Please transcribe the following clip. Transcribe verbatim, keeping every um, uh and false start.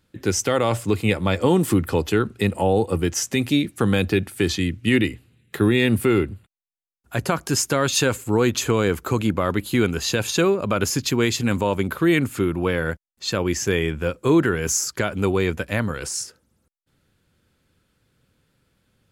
to start off looking at my own food culture in all of its stinky, fermented, fishy beauty. Korean food. I talked to star chef Roy Choi of Kogi Barbecue and The Chef Show about a situation involving Korean food where, shall we say, the odorous got in the way of the amorous.